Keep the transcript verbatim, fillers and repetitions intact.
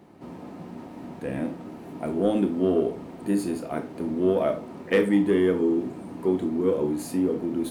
Then I won the war. This is I, the war. I, every day I will go to work. I will see. I go to